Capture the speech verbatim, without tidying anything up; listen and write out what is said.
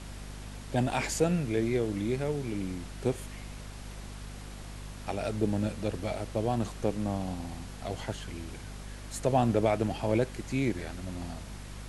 كان احسن ليا وليها وللطفل على قد ما نقدر بقى. طبعا اخترنا اوحش ال... بس طبعا ده بعد محاولات كتير، يعني انا